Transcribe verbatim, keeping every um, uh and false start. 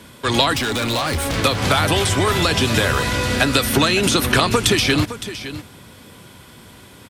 were larger than life. The battles were legendary, and the flames of competition